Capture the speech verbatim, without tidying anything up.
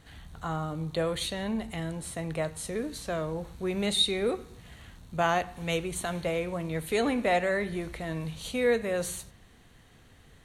um, Doshin and Sengetsu. So we miss you, but maybe someday when you're feeling better, you can hear this